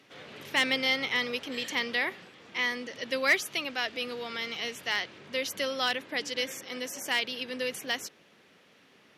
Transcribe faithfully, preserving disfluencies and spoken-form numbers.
feminine and we can be tender. And the worst thing about being a woman is that there's still a lot of prejudice in the society, even though it's less